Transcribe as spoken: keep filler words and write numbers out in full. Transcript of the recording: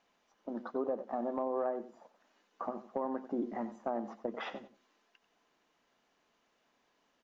included animal rights, conformity, and science fiction.